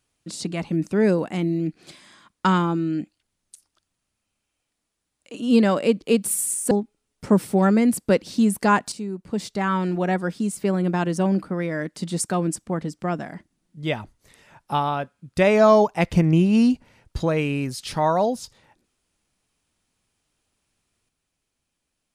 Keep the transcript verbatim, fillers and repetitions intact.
to get him through. And, um, you know, it it's so performance, but he's got to push down whatever he's feeling about his own career to just go and support his brother. Yeah. Uh, Deo Ekene plays Charles.